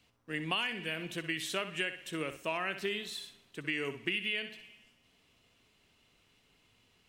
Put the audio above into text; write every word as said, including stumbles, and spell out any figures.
Remind them to be subject to authorities, to be obedient,